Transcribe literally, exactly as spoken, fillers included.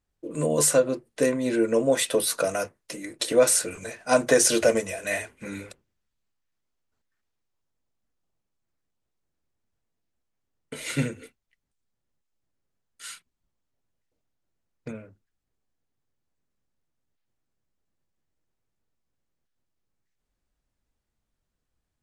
のを探ってみるのも一つかなっていう気はするね。安定するためにはね。うん。うん。